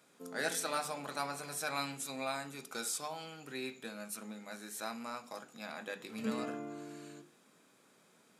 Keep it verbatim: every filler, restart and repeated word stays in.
Akhirnya setelah song pertama selesai, langsung lanjut ke song break dengan strumming masih sama, chordnya ada di minor.